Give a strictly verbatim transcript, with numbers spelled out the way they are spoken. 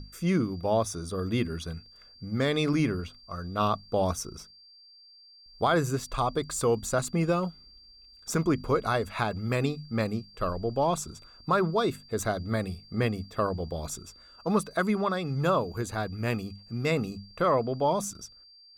Few bosses are leaders, and many leaders are not bosses. Why does this topic so obsess me, though? Simply put, I have had many, many terrible bosses. My wife has had many, many terrible bosses. Almost everyone I know has had many, many terrible bosses.